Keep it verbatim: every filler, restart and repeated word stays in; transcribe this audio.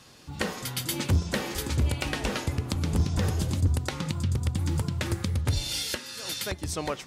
Thank you so much